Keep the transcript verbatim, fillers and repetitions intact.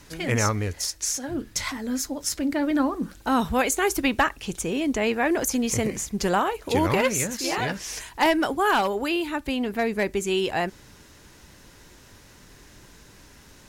in our midst. So tell us what's been going on. Oh, well, it's nice to be back, Kitty and Dave. I've not seen you since July, July, August. Yes, yeah. yes. Um, well, we have been very, very busy. Um,